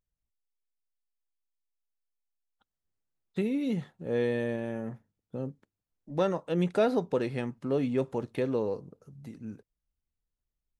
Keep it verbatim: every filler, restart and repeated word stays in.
Sí, eh, eh, bueno, en mi caso, por ejemplo, y yo por qué lo, di-